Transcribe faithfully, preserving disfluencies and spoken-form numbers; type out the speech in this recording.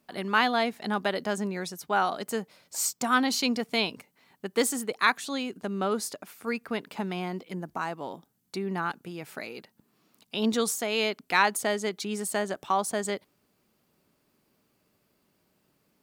in my life, and I'll bet it does in yours as well. It's astonishing to think that this is the actually the most frequent command in the Bible. Do not be afraid. Angels say it, God says it, Jesus says it, Paul says it.